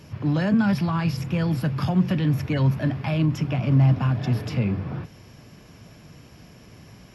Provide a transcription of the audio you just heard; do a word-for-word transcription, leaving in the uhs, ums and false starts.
learn those life skills, the confidence skills, and aim to get in their badges too.